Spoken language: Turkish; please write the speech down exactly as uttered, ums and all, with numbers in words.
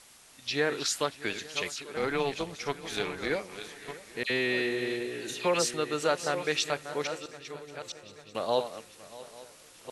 ciğer ıslak gözükecek. Öyle oldu mu çok güzel oluyor. Ee, sonrasında da zaten beş dakika boş alt